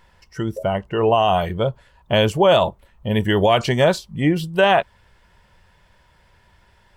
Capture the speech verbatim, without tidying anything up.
Truth Factor Live as well. And if you're watching us, use that.